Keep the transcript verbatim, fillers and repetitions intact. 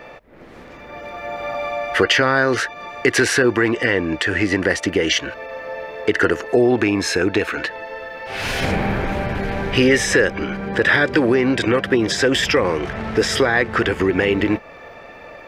For Childs, it's a sobering end to his investigation. It could have all been so different. He is certain that had the wind not been so strong, the slag could have remained in